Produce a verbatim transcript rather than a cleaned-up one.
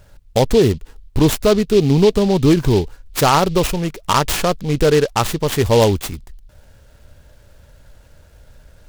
অতএব প্রস্তাবিত ন্যূনতম দৈর্ঘ্য চার দশমিক আট সাত মিটারের আশেপাশে হওয়া উচিত।